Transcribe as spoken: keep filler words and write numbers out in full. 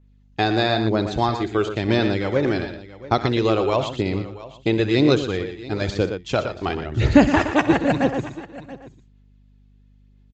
And then when Swansea first came in, they go, wait a minute, how can you let a Welsh team into the English league? And they said, shut up, mind your own business.